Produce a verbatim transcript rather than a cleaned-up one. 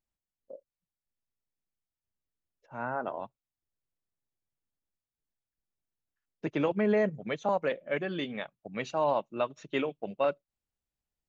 ช้าเหรอสกิโลไม่เล่นผมไม่ชอบเลยเอลเดนริงอ่ะผมไม่ชอบแล้วสกิโลผมก็